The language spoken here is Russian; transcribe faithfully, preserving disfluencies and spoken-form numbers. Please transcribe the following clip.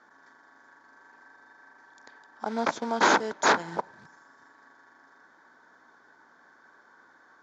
она сумасшедшая